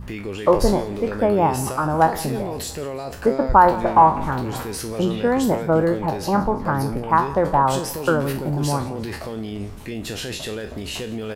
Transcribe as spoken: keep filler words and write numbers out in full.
Open at six A M on Election Day. This applies to all counties, ensuring that voters have ample time to cast their ballots early in the morning.